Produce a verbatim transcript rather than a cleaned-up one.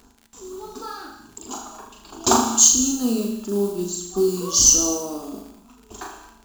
включи на ютубе вспыша